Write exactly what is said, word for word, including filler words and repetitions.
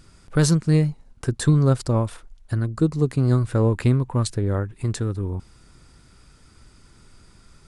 Presently the tune left off, and a good-looking young fellow came across the yard into the room.